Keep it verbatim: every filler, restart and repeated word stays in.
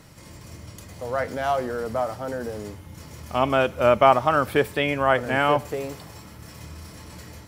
So right now you're about one hundred and... I'm at uh, about one hundred fifteen right now. one hundred fifteen.